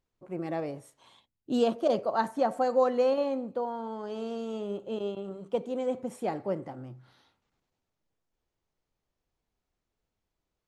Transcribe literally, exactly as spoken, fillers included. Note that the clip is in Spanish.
primera vez. Y es que co- hacía fuego lento, eh, eh, ¿qué tiene de especial? Cuéntame.